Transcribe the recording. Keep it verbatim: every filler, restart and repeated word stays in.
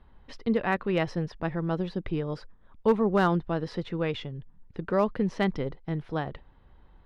Forced into acquiescence by her mother's appeals, overwhelmed by the situation, the girl consented and fled.